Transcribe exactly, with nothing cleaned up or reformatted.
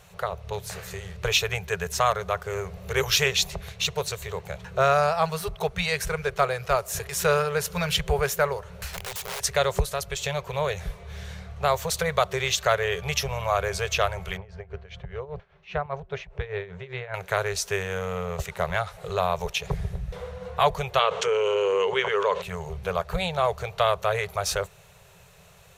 Ca poți să fii președinte de țară dacă reușești și poți să fii rocker. Uh, am văzut copii extrem de talentați. Să le spunem și povestea lor. Cei care au fost azi pe scenă cu noi, da, au fost trei bateriști care niciunul nu are zece ani împliniți, din câte știu eu. Și am avut-o și pe Vivian, care este uh, fiica mea, la voce. Au cântat uh, We Will Rock You de la Queen, au cântat I Hate Myself